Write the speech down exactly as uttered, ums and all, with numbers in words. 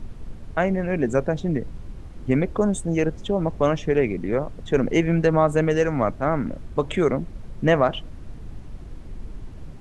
Aynen öyle. Zaten şimdi yemek konusunda yaratıcı olmak bana şöyle geliyor. Atıyorum evimde malzemelerim var, tamam mı? Bakıyorum ne var?